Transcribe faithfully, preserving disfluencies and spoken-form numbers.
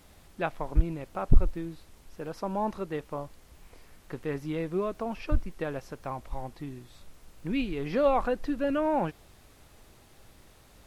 La fourmi n'est pas proteuse, c'est là son moindre défaut. Que faisiez-vous au temps chaud, dit-elle à cette apprentuse. Nuit et jour, es-tu venant?